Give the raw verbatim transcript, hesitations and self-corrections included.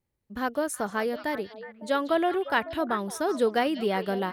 ଭାଗ ସହାୟତାରେ ଜଙ୍ଗଲରୁ କାଠ ବାଉଁଶ ଯୋଗାଇ ଦିଆଗଲା ।